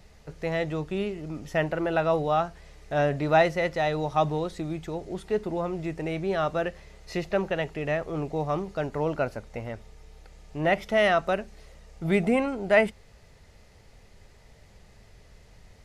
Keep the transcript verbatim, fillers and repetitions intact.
सकते हैं, जो कि सेंटर में लगा हुआ डिवाइस है, चाहे वो हब हो, स्विच हो, उसके थ्रू हम जितने भी यहाँ पर सिस्टम कनेक्टेड है उनको हम कंट्रोल कर सकते हैं। नेक्स्ट है यहाँ पर विद इन द